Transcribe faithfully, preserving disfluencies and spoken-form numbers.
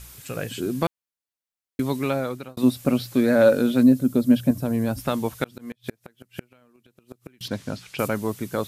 wczorajszy. I w ogóle od razu sprostuję, że nie tylko z mieszkańcami miasta, bo w każdym mieście jest tak, że przyjeżdżają ludzie też z okolicznych miast. Wczoraj było kilka osób